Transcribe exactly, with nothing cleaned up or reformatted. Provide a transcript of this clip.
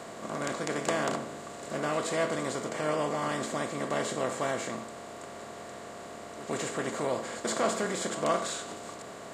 I'm going to click it again, and now what's happening is that the parallel lines flanking a bicycle are flashing, which is pretty cool. This costs thirty-six bucks.